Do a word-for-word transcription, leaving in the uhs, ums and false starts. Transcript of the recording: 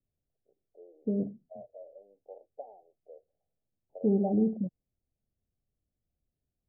Sì, è, è- è importante. sì, la luce.